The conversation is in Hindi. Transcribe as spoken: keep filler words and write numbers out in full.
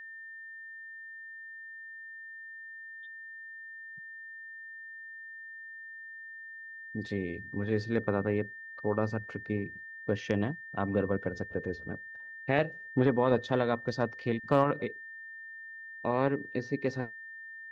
जी, मुझे इसलिए पता था ये थोड़ा सा ट्रिकी क्वेश्चन है, आप गड़बड़ कर सकते थे इसमें। खैर, मुझे बहुत अच्छा लगा आपके साथ खेलकर, और और इसी के साथ